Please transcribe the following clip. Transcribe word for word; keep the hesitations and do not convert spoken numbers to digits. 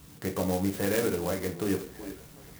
que como mi cerebro, igual que el tuyo,